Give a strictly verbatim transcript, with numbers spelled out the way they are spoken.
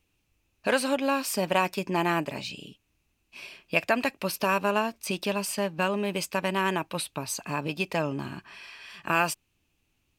Rozhodla se vrátit na nádraží. Jak tam tak postávala, cítila se velmi vystavená na pospas a viditelná. A